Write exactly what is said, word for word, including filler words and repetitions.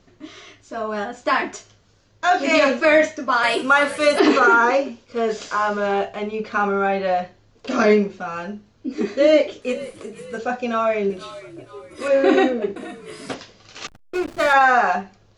So uh, start. Okay. With your first buy. My first buy, because I'm a, a new Kamen Rider dying fan. Look, it's it's the fucking orange. Woo! Uta!